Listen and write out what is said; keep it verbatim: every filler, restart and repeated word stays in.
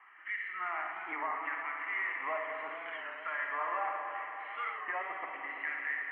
Писано Иван Матфея, двадцать шестая глава, с сорок пятого по пятидесятый.